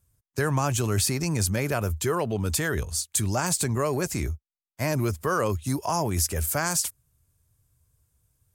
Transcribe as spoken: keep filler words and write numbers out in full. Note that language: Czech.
Their modular seating is made out of durable materials to last and grow with you. And with Burrow, you always get fast,